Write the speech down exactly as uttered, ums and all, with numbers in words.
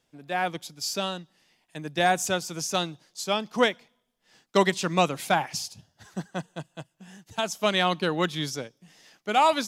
And the dad looks at the son, and the dad says to the son, son, quick, go get your mother fast. That's funny. I don't care what you say. But obviously,